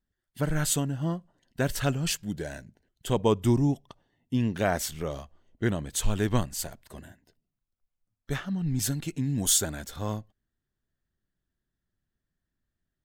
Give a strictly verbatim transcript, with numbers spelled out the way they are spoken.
و رسانه ها در تلاش بودند تا با دروغ این قتل را به نام طالبان ثبت کنند. به همان میزان که این مستندها